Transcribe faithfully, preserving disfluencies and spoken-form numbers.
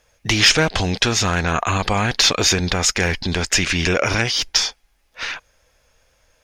Die Schwerpunkte seiner Arbeit sind das geltende Zivilrecht